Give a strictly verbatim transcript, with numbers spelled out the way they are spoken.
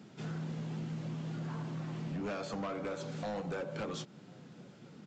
You have somebody that's on that pedestal.